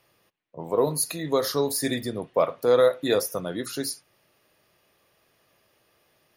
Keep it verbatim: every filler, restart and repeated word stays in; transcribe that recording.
Вронский вошел в середину партера и, остановившись